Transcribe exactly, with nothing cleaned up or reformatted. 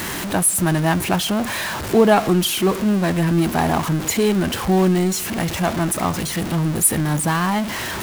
Das ist meine Wärmflasche. Oder uns schlucken, weil wir haben hier beide auch einen Tee mit Honig. Vielleicht hört man es auch, ich rede noch ein bisschen nasal.